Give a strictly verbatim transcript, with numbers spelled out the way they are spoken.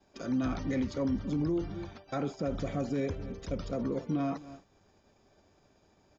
ጥዕና ገሊጾም ዝብሉ ኣርስታት ዝሓዘ ጸብጻብ ልኡኽና